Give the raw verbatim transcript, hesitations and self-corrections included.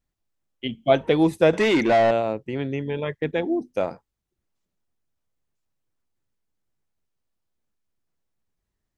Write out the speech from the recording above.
¿Y cuál te gusta a ti? La, dime, dime la que te gusta.